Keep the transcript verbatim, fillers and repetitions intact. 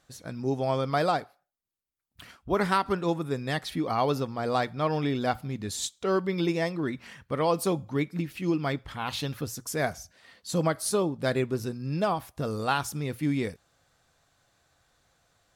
and move on with my life. What happened over the next few hours of my life not only left me disturbingly angry, but also greatly fueled my passion for success. So much so that it was enough to last me a few years.